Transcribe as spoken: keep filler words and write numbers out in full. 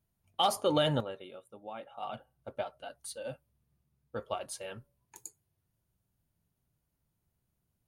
"Ask the landlady of the White Hart about that, sir," replied Sam.